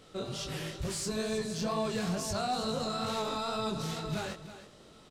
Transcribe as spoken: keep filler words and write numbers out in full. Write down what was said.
حسین جای حسن